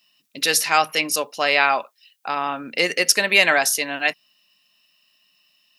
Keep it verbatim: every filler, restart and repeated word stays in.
and just how things will play out. Um, it, it's going to be interesting. And I